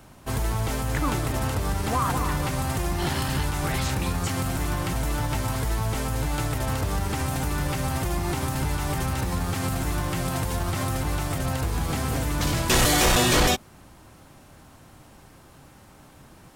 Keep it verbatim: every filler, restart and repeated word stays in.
Two, one. Fresh meat.